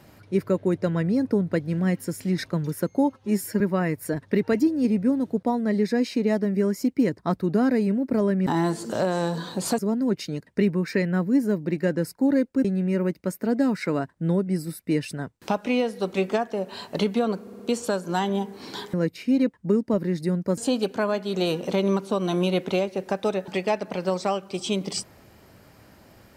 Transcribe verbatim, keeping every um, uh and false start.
И в какой-то момент он поднимается слишком высоко и срывается. При падении ребенок упал на лежащий рядом велосипед. От удара ему проломил позвоночник. Прибывшая на вызов бригада скорой пыталась реанимировать пострадавшего, но безуспешно. По приезду бригады ребенок без сознания. Череп был поврежден. Соседи проводили реанимационные мероприятия, которые бригада продолжала в течение тридцати